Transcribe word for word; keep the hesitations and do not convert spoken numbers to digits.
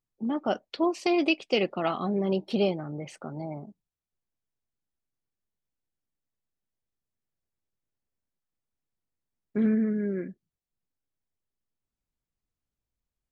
なんか、統制できてるからあんなに綺麗なんですかね。うーん。